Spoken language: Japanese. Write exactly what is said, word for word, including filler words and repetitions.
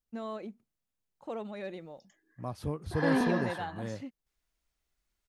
の衣よりもまあそそれはそうでしょうね。